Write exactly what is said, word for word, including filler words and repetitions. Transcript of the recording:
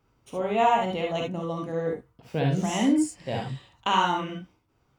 Euphoria, and they're like no longer friends. friends. Yeah. Um,